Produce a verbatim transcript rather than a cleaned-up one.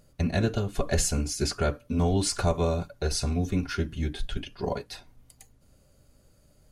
An editor for Essence described Knowles' cover as a moving tribute to Detroit.